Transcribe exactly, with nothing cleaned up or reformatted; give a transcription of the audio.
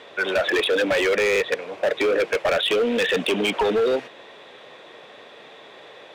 las selecciones mayores en unos partidos de preparación me sentí muy cómodo.